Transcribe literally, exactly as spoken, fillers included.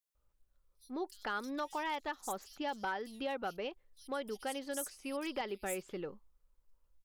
মোক কাম নকৰা এটা সস্তীয়া বাল্ব দিয়াৰ বাবে মই দোকানীজনক চিঞৰি গালি পাৰিছিলোঁ।